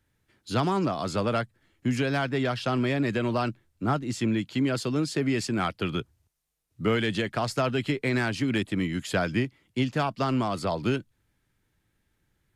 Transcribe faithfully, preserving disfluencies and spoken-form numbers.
Zamanla azalarak hücrelerde yaşlanmaya neden olan N A D isimli kimyasalın seviyesini arttırdı. Böylece kaslardaki enerji üretimi yükseldi, iltihaplanma azaldı,